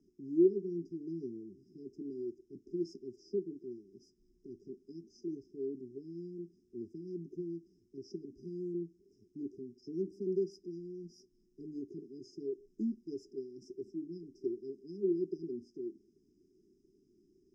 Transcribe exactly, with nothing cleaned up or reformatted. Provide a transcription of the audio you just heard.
you're going to learn how to make a piece of sugar glass that can actually hold wine or vodka or champagne. You can drink from this glass, and you can also eat this glass if you want to, and I will demonstrate.